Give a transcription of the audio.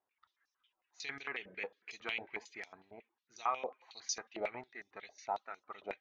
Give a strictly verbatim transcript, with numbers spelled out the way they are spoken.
Sembrerebbe che già in questi anni Zhao fosse attivamente interessata al progetto